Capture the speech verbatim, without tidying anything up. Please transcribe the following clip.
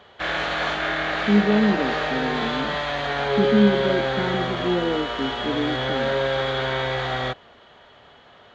He reigned us for a while, keeping the great times of the oasis within sight.